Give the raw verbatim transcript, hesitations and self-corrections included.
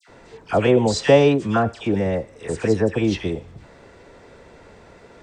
Avremo sei macchine fresatrici